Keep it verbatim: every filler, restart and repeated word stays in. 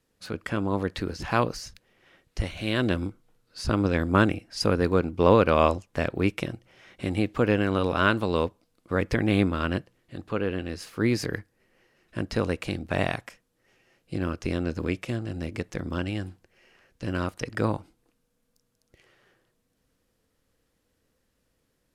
would come over to his house to hand him some of their money so they wouldn't blow it all that weekend. And he'd put it in a little envelope, write their name on it, and put it in his freezer until they came back, you know, at the end of the weekend, and they get their money, and then off they go.